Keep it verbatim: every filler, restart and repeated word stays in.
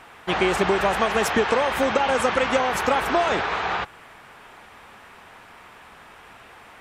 Если будет возможность, Петров, удары за пределом штрафной.